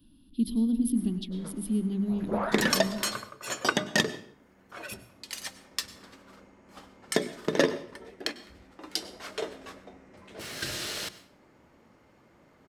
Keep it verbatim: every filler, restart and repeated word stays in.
He told of his adventures as he had never yet recorded them.